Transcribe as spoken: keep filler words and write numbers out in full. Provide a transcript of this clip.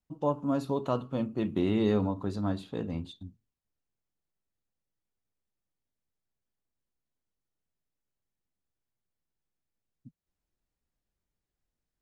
um pop mais voltado para M P B, uma coisa mais diferente, né?